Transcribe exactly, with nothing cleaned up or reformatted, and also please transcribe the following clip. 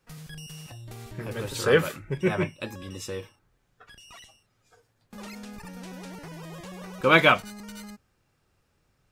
I meant to save? Yeah, I, meant, I didn't mean to save. Go back up.